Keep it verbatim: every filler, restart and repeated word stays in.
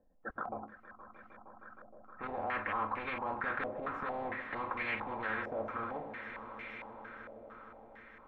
तो आप आंखों को बंद करके फिर से एक मिनट को गहरे सांस लो।